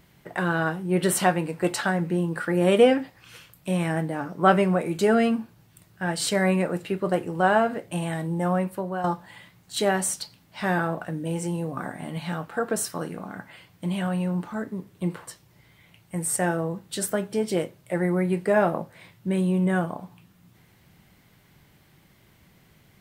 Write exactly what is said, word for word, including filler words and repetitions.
uh, you're just having a good time being creative and uh, loving what you're doing, uh, sharing it with people that you love, and knowing full well just how amazing you are and how purposeful you are and how you important. And so, just like Digit, everywhere you go, may you know